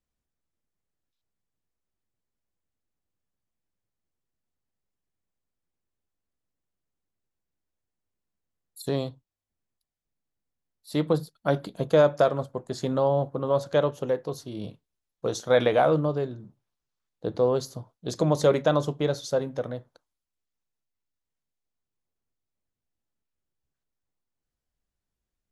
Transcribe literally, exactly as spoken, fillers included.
Sí, sí, pues hay que, hay que adaptarnos porque si no, pues nos vamos a quedar obsoletos y pues relegados, ¿no? Del, de todo esto. Es como si ahorita no supieras usar internet.